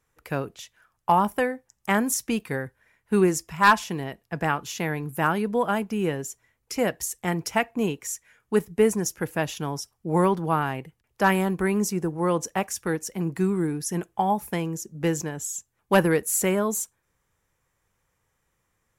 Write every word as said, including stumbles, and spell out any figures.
coach, author, and speaker who is passionate about sharing valuable ideas, tips, and techniques with business professionals worldwide. Diane brings you the world's experts and gurus in all things business, whether it's sales,